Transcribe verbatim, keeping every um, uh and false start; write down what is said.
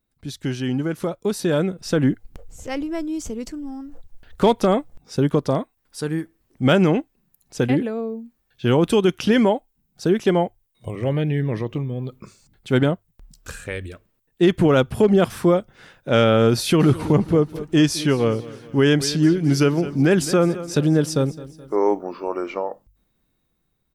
puisque j'ai une nouvelle fois Océane. Salut. Salut Manu, salut tout le monde. Quentin. Salut Quentin. Salut. Manon. Salut. Hello. J'ai le retour de Clément. Salut Clément. Bonjour Manu, bonjour tout le monde. Tu vas bien ? Très bien. Et pour la première fois euh, sur le coin pop et sur euh, Y M C U, nous avons Nelson. Salut Nelson. Oh, bonjour les gens.